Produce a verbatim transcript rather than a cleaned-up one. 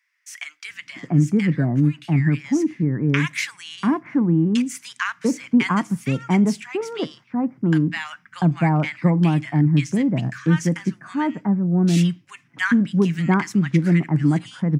and dividends, and, dividends, and, her, point and her point here is actually, actually it's the opposite. It's the opposite. And the thing that strikes me, and the thing that strikes me about Goldmark and her data is that because as a woman, she would not be given as much credibility